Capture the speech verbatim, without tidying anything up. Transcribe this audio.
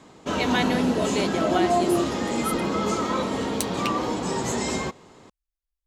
Emane onyuole jawar Yesu Kristo.